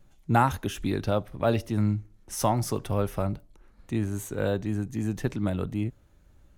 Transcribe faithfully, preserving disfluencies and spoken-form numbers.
nachgespielt habe, weil ich den Song so toll fand. Dieses, äh, diese, diese Titelmelodie.